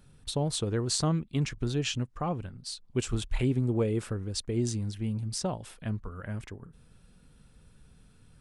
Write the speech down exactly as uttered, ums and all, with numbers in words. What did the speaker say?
Also, there was some interposition of Providence, which was paving the way for Vespasian's being himself emperor afterward.